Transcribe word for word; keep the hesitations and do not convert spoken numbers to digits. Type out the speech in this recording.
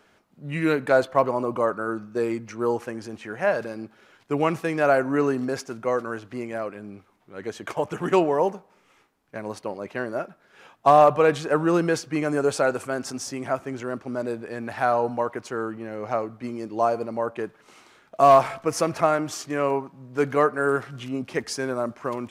you guys probably all know Gartner. They drill things into your head. And the one thing that I really missed at Gartner is being out in, I guess you call it the real world. Analysts don't like hearing that. Uh, but I just I really missed being on the other side of the fence and seeing how things are implemented and how markets are, you know, how being in, live in a market. Uh, but sometimes, you know, the Gartner gene kicks in and I'm prone